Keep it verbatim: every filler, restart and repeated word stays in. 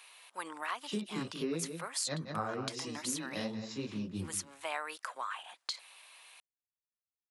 When Raggedy Andy was first brought to the nursery, he was very quiet.